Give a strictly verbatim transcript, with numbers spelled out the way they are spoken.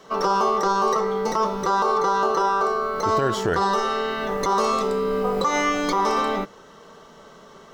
The third string.